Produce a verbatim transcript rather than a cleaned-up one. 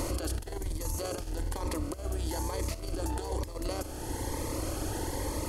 The theory is that of the contrary, I might be the goat, no left.